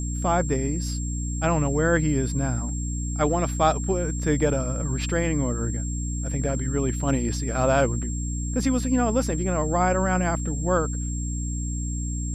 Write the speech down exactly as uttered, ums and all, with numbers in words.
five days. I don't know where he is now. I want to fi- put, to get a, a restraining order again. I think that'd be really funny to see how that would be. Because he was, you know, listen, if you're going to ride around after work